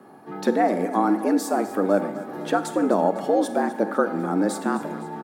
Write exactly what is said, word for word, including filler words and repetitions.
Today on Insight for Living, Chuck Swindoll pulls back the curtain on this topic.